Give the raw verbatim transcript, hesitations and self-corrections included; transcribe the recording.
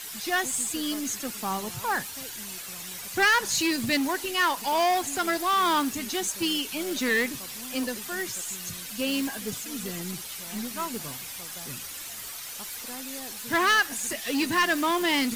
just seems to fall apart. Perhaps you've been working out all summer long to just be injured in the first game of the season in your volleyball game. Perhaps you've had a moment